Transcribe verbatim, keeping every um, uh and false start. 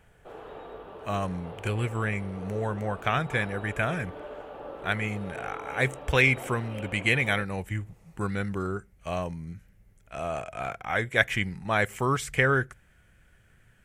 um, delivering more and more content every time. I mean, I've played from the beginning. I don't know if you remember. Um, uh, I actually, my first character